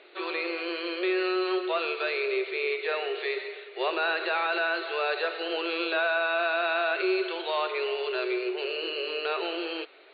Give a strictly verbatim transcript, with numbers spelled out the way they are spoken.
من قلبين في جوفه وما جعل أزواجكم اللائي تظاهرون منهن أم